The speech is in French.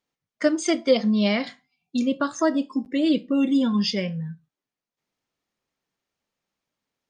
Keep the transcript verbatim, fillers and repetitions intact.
Comme cette dernière, il est parfois découpé et poli en gemmes.